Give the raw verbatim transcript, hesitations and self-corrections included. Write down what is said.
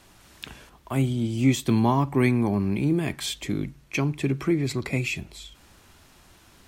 I use the mark ring on Emacs to jump to the previous locations.